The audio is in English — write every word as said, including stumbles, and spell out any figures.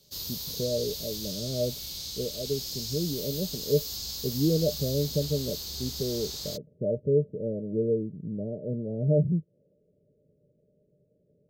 to pray aloud where others can hear you. And listen, if if you end up praying something that's super like selfish and really not in line